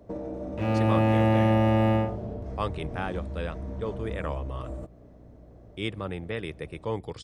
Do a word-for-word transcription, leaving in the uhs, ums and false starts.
Pankin pääjohtaja joutui eroamaan. Idmanin veli teki konkurssin